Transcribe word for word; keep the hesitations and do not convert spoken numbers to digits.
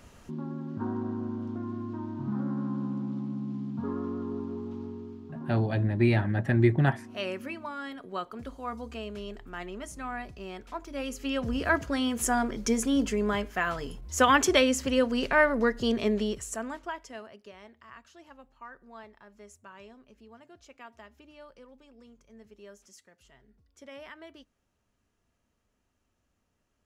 أو أجنبية عامة بيكون أحسن. Hey everyone, welcome to Horrible Gaming. My name is Nora, and on today's video we are playing some Disney Dreamlight Valley. So on today's video we are working in the Sunlight Plateau again. I actually have a part one of this biome. If you want to go check out that video, it will be linked in the video's description. Today I'm going to be